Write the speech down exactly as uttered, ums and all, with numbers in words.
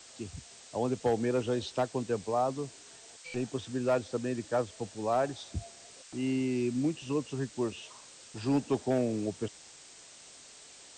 onde Palmeira já está contemplado, tem possibilidades também de casas populares e muitos outros recursos, junto com o pessoal